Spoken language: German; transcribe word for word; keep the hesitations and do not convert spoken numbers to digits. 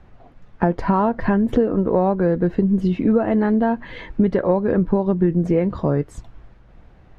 Altar, Kanzel und Orgel befinden sich übereinander, mit der Orgelempore bilden sie ein Kreuz.